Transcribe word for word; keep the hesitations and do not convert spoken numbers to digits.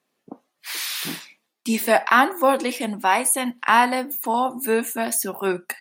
Die Verantwortlichen weisen alle Vorwürfe zurück.